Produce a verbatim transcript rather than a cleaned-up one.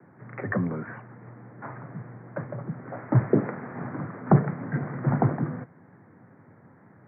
Kick him loose.